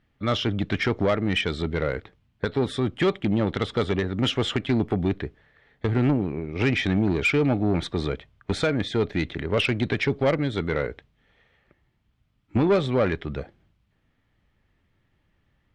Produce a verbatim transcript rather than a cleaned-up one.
Наших діточок в армію зараз забирають. Это вот тетки мне вот рассказывали, мы ж вас хотели побыты. Я говорю, ну, женщины милые, что я могу вам сказать? Вы сами все ответили. Ваших деточок в армию забирают. Мы вас звали туда.